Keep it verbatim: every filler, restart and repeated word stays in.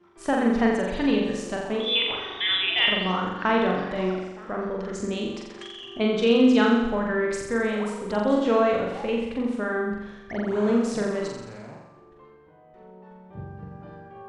Seven tenths a penny of this stuff ain't a lot, I don't think, grumbled his mate. And Jane's young porter experienced the double joy of faith confirmed and willing service